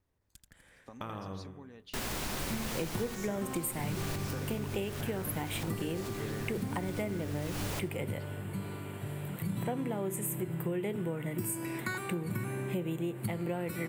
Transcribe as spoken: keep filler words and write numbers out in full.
A good blouse design can take your fashion game to another level together. From blouses with golden borders to heavily embroidered